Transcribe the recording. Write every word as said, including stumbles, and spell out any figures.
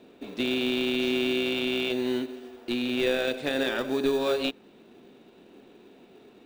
الدين إياك نعبد وإياك